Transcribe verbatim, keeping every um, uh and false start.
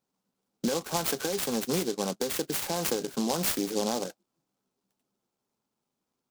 No consecration is needed when a bishop is translated from one see to another.